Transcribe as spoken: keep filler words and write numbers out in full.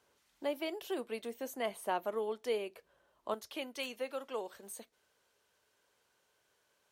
Wna i fynd rhywbryd wythnos nesaf ar ôl deg, ond cyn deuddeg o'r gloch yn sicr.